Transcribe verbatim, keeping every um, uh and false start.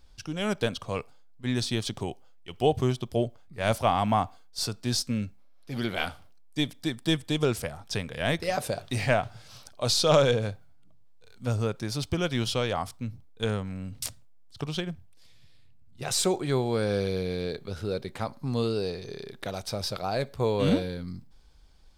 Hvis du nævne et dansk hold, vil jeg sige F C K. Jeg bor på Østerbro, jeg er fra Amager, så det er sådan... Det vil være. Det, det, det, det er vel fair, tænker jeg, ikke? Det er fair. Ja, og så... Øh, hvad hedder det? Så spiller de jo så i aften. Øhm, skal du se det? Jeg så jo, øh, hvad hedder det, kampen mod øh, Galatasaray på, mm. øh,